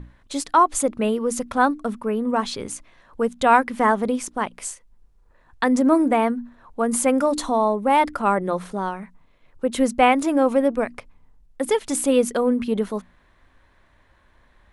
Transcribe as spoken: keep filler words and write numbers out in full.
Just opposite me was a clump of green rushes, with dark velvety spikes, and among them one single tall red cardinal flower, which was bending over the brook, as if to say its own beautiful